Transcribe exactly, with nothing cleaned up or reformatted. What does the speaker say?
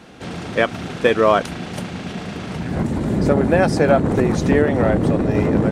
Yep, dead right. So we've now set up the steering ropes on the